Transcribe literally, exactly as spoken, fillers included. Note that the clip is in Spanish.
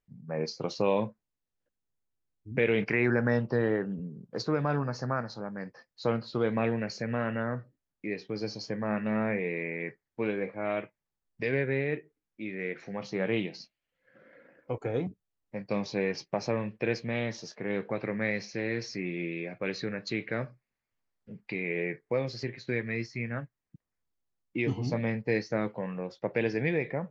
me destrozó, pero increíblemente mm, estuve mal una semana solamente. Solamente estuve mal una semana y después de esa semana eh, pude dejar de beber y de fumar cigarrillos. Ok. Entonces pasaron tres meses, creo, cuatro meses y apareció una chica que podemos decir que estudia medicina y yo Ujú. justamente estaba con los papeles de mi beca